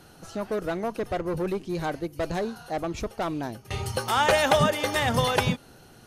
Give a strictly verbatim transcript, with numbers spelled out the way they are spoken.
वासियों को रंगों के पर्व होली की हार्दिक बधाई एवं शुभकामनाएं। अरे होली में होली